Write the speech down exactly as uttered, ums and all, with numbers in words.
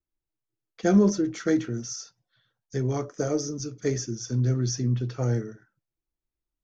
Camels are traitorous; they walk thousands of paces and never seem to tire.